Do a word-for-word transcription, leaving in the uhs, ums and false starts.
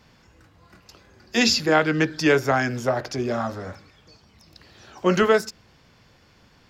Ich werde mit dir sein, sagte Jahwe. Und du wirst